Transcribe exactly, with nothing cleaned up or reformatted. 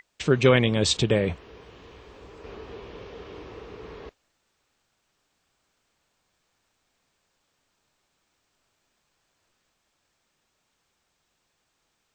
for joining us today.